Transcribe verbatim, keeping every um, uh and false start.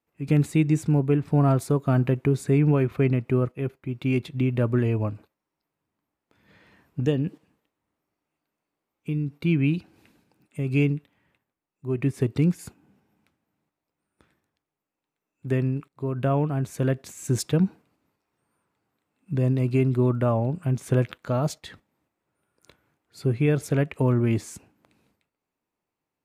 You can see this mobile phone also connected to same Wi-Fi network F T T H D A A one. Then in T V, again go to settings, then go down and select system, then again go down and select cast. So here select always.